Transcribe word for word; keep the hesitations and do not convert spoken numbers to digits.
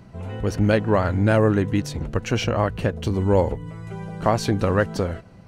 with Meg Ryan narrowly beating Patricia Arquette to the role. Casting director